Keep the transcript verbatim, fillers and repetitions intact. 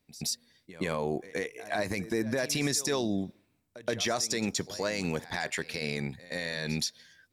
You know, I think that that team is still adjusting to playing with Patrick Kane, and